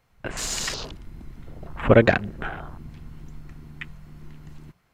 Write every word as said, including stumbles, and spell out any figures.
for a gun.